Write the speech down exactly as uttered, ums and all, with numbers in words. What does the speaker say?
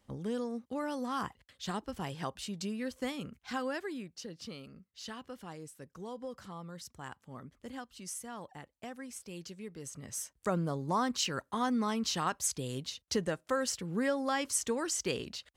A little or a lot, Shopify helps you do your thing, however you cha-ching. Shopify is the global commerce platform that helps you sell at every stage of your business. From the launch your online shop stage to the first real-life store stage,